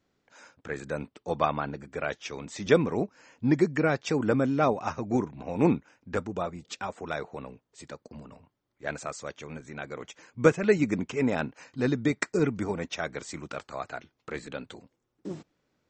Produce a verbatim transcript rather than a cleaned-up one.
ፕሬዚደንት ኦባማ ንግግራቸውን ሲጀምሩ ንግግራቸው ለመላው አህጉር መሆኑን ደቡባዊ ጫፉ ላይ ሆነው ሲጠቁሙ ነው ያነሳሷቸው። እነዚህ ነገሮች በተለይ ግን ኬንያን ለልቤ ቅርብ የሆነች ሀገር ሲሉ ጠርተዋታል ፕሬዚደንቱ።